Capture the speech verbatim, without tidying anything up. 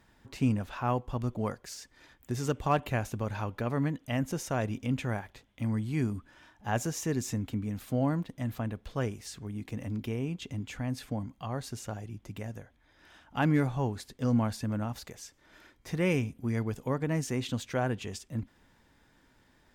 Routine of How Public Works. This is a podcast about how government and society interact and where you, as a citizen, can be informed and find a place where you can engage and transform our society together. I'm your host, Ilmar Simonovskis. Today, we are with organizational strategist and